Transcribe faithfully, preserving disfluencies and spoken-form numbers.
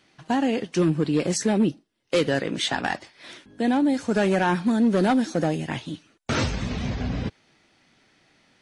رهبر جمهوری اسلامی اداره می شود. به نام خدای رحمان، به نام خدای رحیم.